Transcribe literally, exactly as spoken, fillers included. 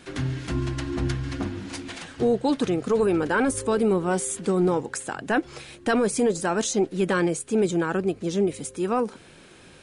U kulturnim krugovima danas vodimo vas do Novog Sada. Tamo je sinoć završen jedanaesti Međunarodni književni festival